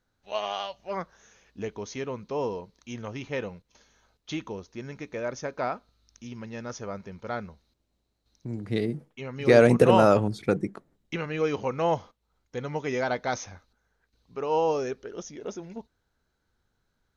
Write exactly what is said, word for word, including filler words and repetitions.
Le cosieron todo y nos dijeron, chicos, tienen que quedarse acá y mañana se van temprano. Ok. Y mi amigo Quedaron dijo, internados no. un ratico. Y mi amigo dijo, no, tenemos que llegar a casa. Brother, pero si ahora somos